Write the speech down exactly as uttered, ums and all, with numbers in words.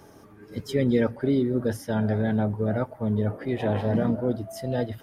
Ikiyongera kuri ibi ugasanga biranagora kongera kwijajara ngo igitsina gifatane.